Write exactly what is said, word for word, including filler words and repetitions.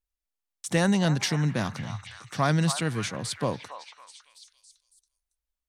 Standing on the Truman balcony, the Prime Minister of Israel spoke.